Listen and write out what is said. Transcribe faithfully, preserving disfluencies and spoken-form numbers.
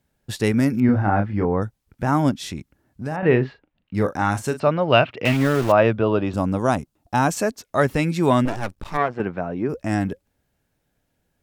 statement, you have your balance sheet. That is your assets on the left and your liabilities on the right. Assets are things you own that have positive value, and